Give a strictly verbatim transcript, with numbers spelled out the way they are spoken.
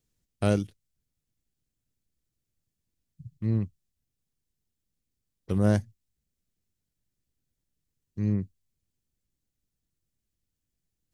حلو. امم. تمام. امم.